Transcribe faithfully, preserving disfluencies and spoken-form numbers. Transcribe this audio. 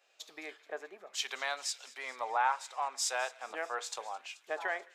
to be as a Devo. She demands being the last on set and the yep. first to lunch. That's right.